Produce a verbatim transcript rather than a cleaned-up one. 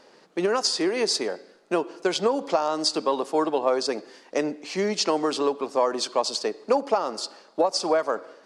I mean, you're not serious here. No, there's no plans to build affordable housing in huge numbers of local authorities across the state. No plans whatsoever.